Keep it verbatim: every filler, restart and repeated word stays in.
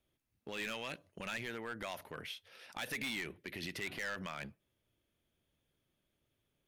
Well, you know what? When I hear the word golf course, I think of you because you take care of mine.